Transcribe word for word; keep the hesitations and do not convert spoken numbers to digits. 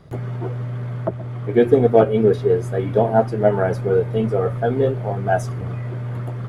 The good thing about English is that you don't have to memorize whether things are feminine or masculine.